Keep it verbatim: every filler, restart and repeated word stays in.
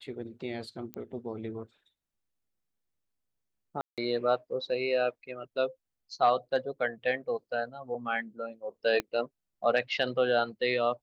अच्छी बनती हैं एज कम्पेयर टू बॉलीवुड। हाँ ये बात तो सही है आपकी, मतलब साउथ का जो कंटेंट होता है ना वो माइंड ब्लोइंग होता है एकदम। और एक्शन तो जानते ही हो आप,